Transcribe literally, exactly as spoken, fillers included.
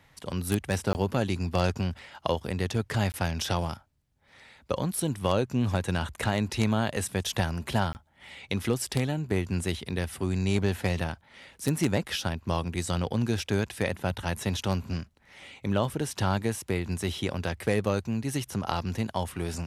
Und Südwesteuropa liegen Wolken, auch in der Türkei fallen Schauer. Bei uns sind Wolken heute Nacht kein Thema, es wird sternklar. In Flusstälern bilden sich in der Früh Nebelfelder. Sind sie weg, scheint morgen die Sonne ungestört für etwa dreizehn Stunden. Im Laufe des Tages bilden sich hier unter Quellwolken, die sich zum Abend hin auflösen.